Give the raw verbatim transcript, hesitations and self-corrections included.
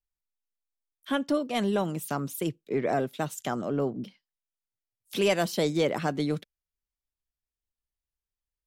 Han tog en långsam sipp ur ölflaskan och log. Flera tjejer hade gjort